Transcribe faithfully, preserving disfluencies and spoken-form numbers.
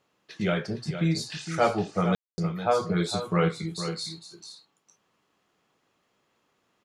The identities, travel permits, and cargoes of road users.